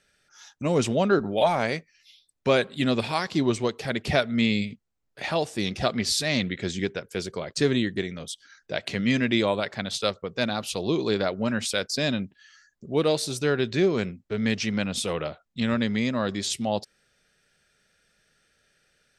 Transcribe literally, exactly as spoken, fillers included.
and I always wondered why. But, you know, the hockey was what kind of kept me healthy and kept me sane, because you get that physical activity, you're getting those, that community, all that kind of stuff. But then absolutely that winter sets in, and what else is there to do in Bemidji, Minnesota? You know what I mean? Or these small